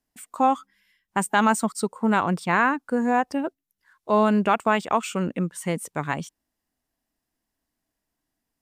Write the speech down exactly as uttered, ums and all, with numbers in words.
Koch, was damals noch zu Kuna und Ja gehörte. Und dort war ich auch schon im Sales-Bereich.